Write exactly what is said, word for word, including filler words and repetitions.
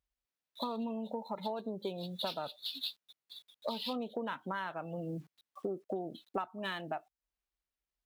เออมึงกูขอโทษจริงๆแต่แบบเออช่วงนี้กูหนักมากอะมึงคือกูรับงานแบบ